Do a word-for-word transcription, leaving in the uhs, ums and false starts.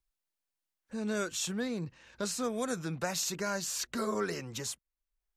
I know what you mean. I saw one of them bash the guy's skull in just